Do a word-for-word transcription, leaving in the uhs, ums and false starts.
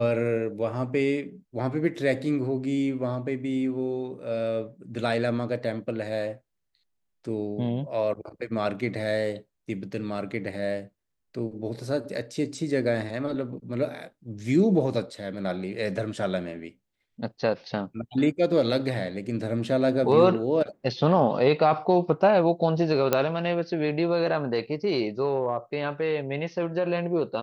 और वहाँ पे वहाँ पे भी ट्रैकिंग होगी, वहाँ पे भी वो दलाई लामा का टेम्पल है तो, हम्म। और वहाँ पे मार्केट है, तिब्बतन मार्केट है। तो बहुत सा अच्छी अच्छी जगह हैं, मतलब मतलब व्यू बहुत अच्छा है मनाली ए, धर्मशाला में भी। अच्छा अच्छा। मनाली का तो अलग है, लेकिन धर्मशाला का व्यू और वो है। ए, सुनो, एक आपको पता है वो कौन सी जगह बता रहे, मैंने वैसे वीडियो वगैरह में देखी थी, जो आपके यहाँ पे मिनी स्विट्जरलैंड भी होता है।